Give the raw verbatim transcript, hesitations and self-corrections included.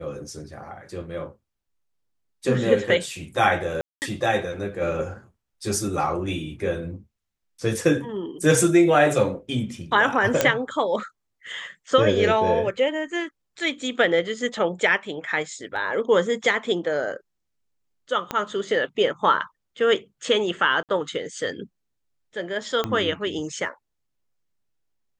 有人生小孩，就没有就没有一个取代的取代的那个就是劳力跟，所以这、嗯、这是另外一种议题、啊，环环相扣。所以咯，对对对，我觉得这最基本的就是从家庭开始吧。如果是家庭的状况出现了变化，就会牵一发而动全身，整个社会也会影响。